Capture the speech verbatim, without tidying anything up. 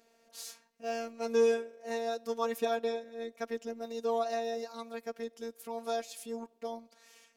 Men nu, då var det fjärde kapitlet, men idag är jag i andra kapitlet från vers fjorton